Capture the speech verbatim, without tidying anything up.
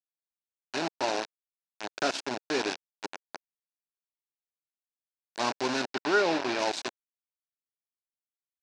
in-laws and custom fitted. To complement the grill, we also